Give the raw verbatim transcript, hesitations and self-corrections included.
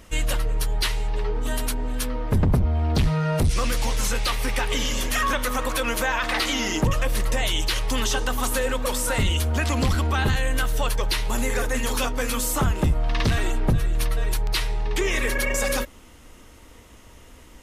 Não me contes, então fica aí. Rap é fraco que não vai a cair. Evitei, tu não chata a fazer o que eu sei. Lento não reparar na foto, mas nega tenho rap no sangue. Hey, hey, hey. Get it,